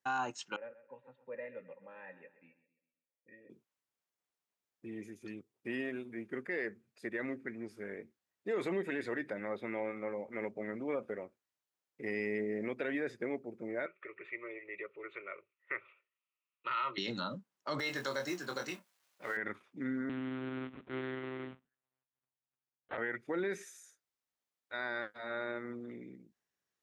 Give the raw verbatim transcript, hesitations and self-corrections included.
a explorar cosas fuera de lo normal y así. Sí, sí, sí, sí. Sí, el- y creo que sería muy feliz. eh, Digo, soy muy feliz ahorita, ¿no? Eso no, no lo, no lo pongo en duda, pero eh, en otra vida, si tengo oportunidad, creo que sí me, me iría por ese lado. Ah, bien, ¿ah? Ok, te toca a ti, te toca a ti. A ver, mm, a ver, ¿cuál es? ah,